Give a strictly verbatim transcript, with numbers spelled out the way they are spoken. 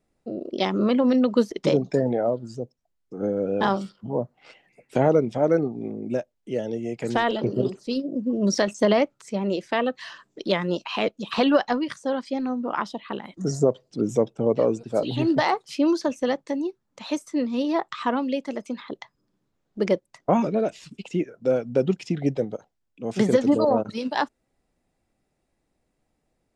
يعملوا منه جزء سيزون تاني. تاني، اه بالظبط. آه اه هو فعلا فعلا. لا يعني كان فعلا كان- في مسلسلات يعني فعلا يعني ح- حلوة قوي، خسارة فيها ان هم بقوا عشر حلقات. بالظبط بالظبط، هو ده قصدي في فعلا. حين بقى في مسلسلات تانية تحس ان هي حرام ليه ثلاثين حلقة بجد، اه لا لا، في كتير، ده ده دول كتير جدا بقى، اللي هو فكرة بالذات اللي بيبقوا هو موجودين بقى